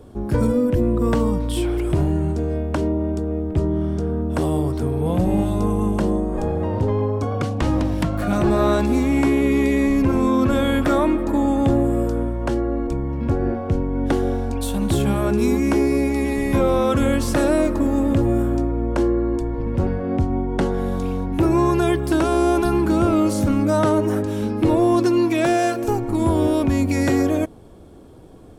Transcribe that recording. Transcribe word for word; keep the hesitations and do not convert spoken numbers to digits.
그린 것처럼 어두워 가만히 눈을 감고 천천히 열을 세고 눈을 뜨는 그 순간 모든 게 다 꿈이기를